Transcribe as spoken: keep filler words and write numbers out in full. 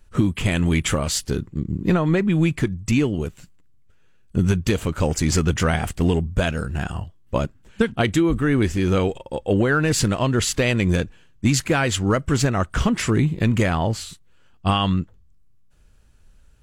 who can we trust? To, you know, maybe we could deal with the difficulties of the draft a little better now. But I do agree with you, though, awareness and understanding that these guys represent our country and gals. Um,